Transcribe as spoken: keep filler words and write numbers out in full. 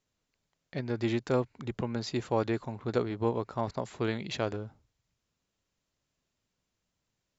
and the digital diplomacy for a day concluded with both accounts not following each other